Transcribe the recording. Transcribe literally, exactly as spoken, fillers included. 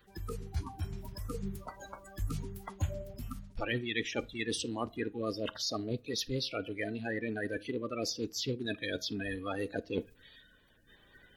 Բարև երեքշաբթի երեսուն մարտ երկու հազար քսանմեկ էս վի էս ռադիոգյանի հայերեն այդակիրը պատրաստեց եւ ներկայացնում է Վահե Կաթեւ։